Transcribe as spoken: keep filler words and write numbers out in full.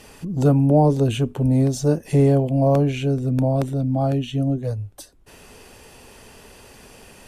Da moda japonesa é a loja de moda mais elegante.